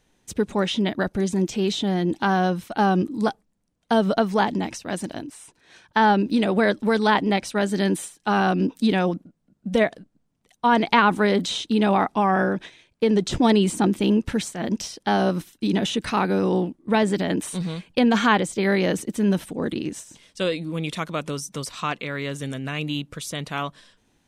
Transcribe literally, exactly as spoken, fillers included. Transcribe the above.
disproportionate representation of um, of, of Latinx residents. Um, you know, where where Latinx residents, um, you know, they're on average, you know, are are in the twenty-something percent of, you know, Chicago residents. Mm-hmm. In the hottest areas, it's in the forties. So when you talk about those those hot areas in the ninety percentile,